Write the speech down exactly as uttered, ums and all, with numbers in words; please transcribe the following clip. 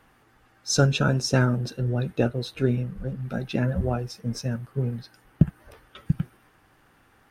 Sunshine Sounds and White Devil's Dream written by Janet Weiss and Sam Coomes.